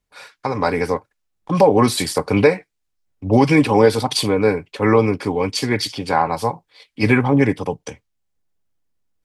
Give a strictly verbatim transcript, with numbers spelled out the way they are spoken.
하는 말이. 그래서 한 번 오를 수 있어. 근데 모든 경우에서 합치면은 결론은 그 원칙을 지키지 않아서 잃을 확률이 더 높대.